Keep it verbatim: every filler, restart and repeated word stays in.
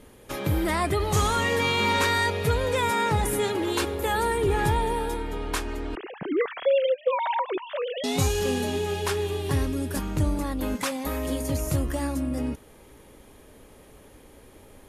나도 몰래 아픈 가슴이 떨려. 아무것도 아닌데 잊을 수가 없는